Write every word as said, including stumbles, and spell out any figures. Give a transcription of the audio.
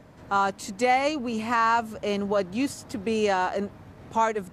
Uh, today we have in what used to be uh, in part of